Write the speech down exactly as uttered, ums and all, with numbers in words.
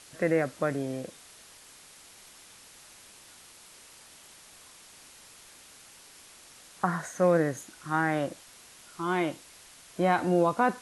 でやっぱりあ、そうです。はい。はい。いや、もう分かっ